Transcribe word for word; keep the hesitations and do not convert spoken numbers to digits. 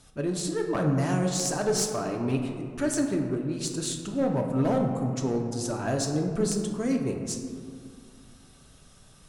But instead of my marriage satisfying me, it presently released a storm of long-controlled desires and imprisoned cravings.